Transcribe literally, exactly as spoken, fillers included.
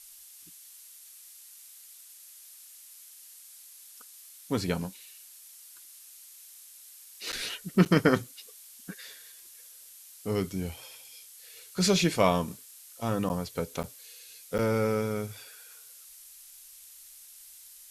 Come si chiama? Oddio. Cosa ci fa? Ah no, aspetta. Eh,